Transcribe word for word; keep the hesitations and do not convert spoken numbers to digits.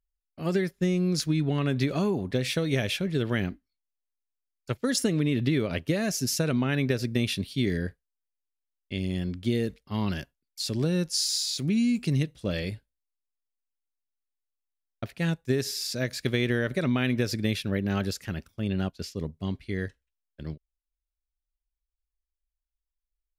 other things we want to do. Oh, did I show? Yeah, I showed you the ramp. The first thing we need to do, I guess, is set a mining designation here and get on it. So let's, we can hit play. I've got this excavator. I've got a mining designation right now, just kind of cleaning up this little bump here. And